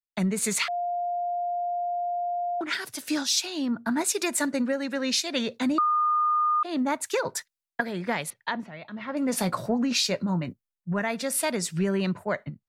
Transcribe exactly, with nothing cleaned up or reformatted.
And this is how you don't have to feel shame unless you did something really, really shitty. And shame, that's guilt. Okay, you guys, I'm sorry. I'm having this like holy shit moment. What I just said is really important.